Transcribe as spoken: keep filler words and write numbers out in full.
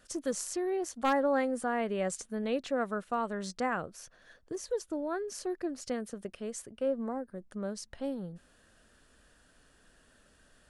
to the serious vital anxiety as to the nature of her father's doubts, this was the one circumstance of the case that gave Margaret the most pain.